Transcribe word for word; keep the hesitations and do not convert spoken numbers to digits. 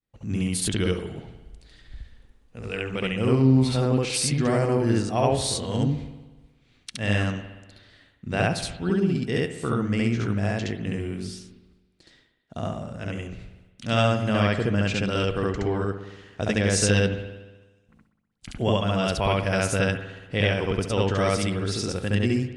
needs to go. And everybody knows how much Seed Rhino is awesome. And that's really it for major Magic news. Uh, I mean, uh, you know, I could mention the Pro Tour. I think I said, well, my last podcast that, hey, I hope it's Eldrazi versus Affinity.